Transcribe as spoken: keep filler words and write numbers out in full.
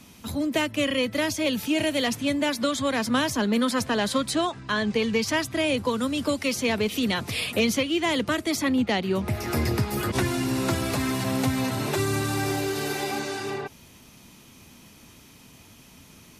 Junta que retrase el cierre de las tiendas dos horas más, al menos hasta las ocho, ante el desastre económico que se avecina. Enseguida, el parte sanitario.